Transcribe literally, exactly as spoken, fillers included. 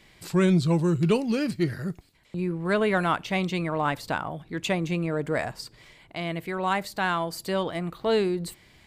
friends over who don't live here. You really are not changing your lifestyle. You're changing your address. And if your lifestyle still includes